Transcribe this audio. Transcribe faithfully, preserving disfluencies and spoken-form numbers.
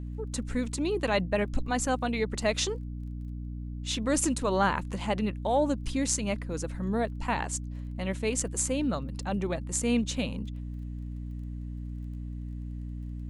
To prove to me that I'd better put myself under your protection?" She burst into a laugh that had in it all the piercing echoes of her Murat past, and her face at the same moment underwent the same change.